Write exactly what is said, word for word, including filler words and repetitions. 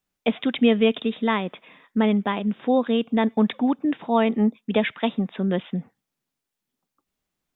Es tut mir wirklich leid, meinen beiden Vorrednern und guten Freunden widersprechen zu müssen.